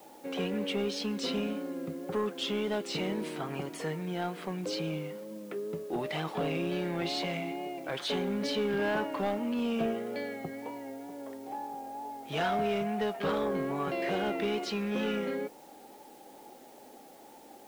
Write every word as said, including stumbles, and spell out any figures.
天坠星起，不知道前方有怎样风景，舞台会因为谁而撑起了光影，耀眼的泡沫特别晶莹，